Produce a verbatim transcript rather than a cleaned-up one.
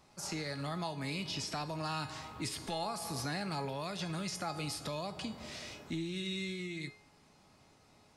Se normalmente estavam lá expostos, né, na loja, não estava em estoque e